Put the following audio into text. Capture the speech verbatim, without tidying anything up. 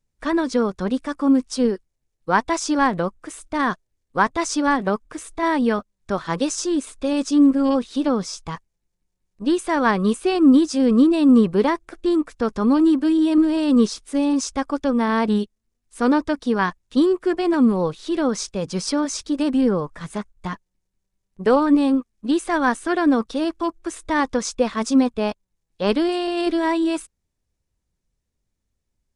彼女を取り囲む中、私はロックスター、私はロックスターよ、と激しいステージングを披露した。リサはにせんにじゅうにねんにブラックピンクと共に ブイエムエー に出演したことがあり、その時はピンクベノムを披露して授賞式デビューを飾った。同年、リサはソロの K-ポップ スターとして初めて エルエーエルアイエス